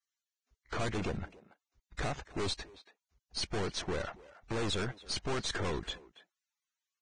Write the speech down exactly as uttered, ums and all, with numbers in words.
cardigan, cuff, wrist, sportswear, blazer, sports coat.